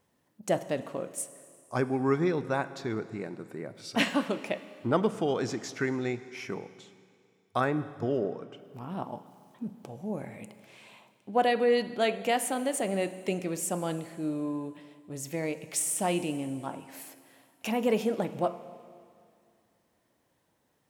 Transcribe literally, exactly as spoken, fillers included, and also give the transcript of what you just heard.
Deathbed quotes. I will reveal that too at the end of the episode. Okay. Number four is extremely short. I'm bored. Wow. I'm bored. What I would like guess on this, I'm going to think it was someone who was very exciting in life. Can I get a hint like what?